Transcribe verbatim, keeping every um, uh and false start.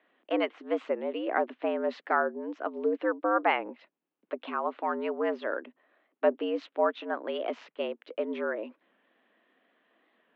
In its vicinity are the famous gardens of Luther Burbank, the California Wizard, but these fortunately escaped injury.